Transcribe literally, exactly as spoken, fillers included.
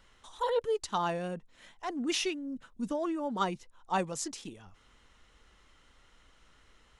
horribly tired, and wishing with all your might I wasn't here."